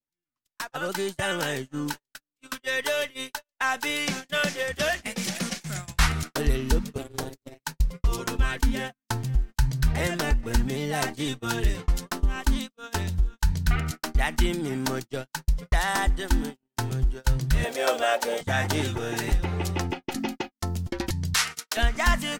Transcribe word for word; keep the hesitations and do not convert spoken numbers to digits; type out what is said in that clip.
I go get time I do. You the dirty, I be you know the dirty. Only look for my dad. Oh, my dear. And my when me like Jibole. Daddy me mojo. Daddy me mojo. Emi o ma ke Jibole. Don't just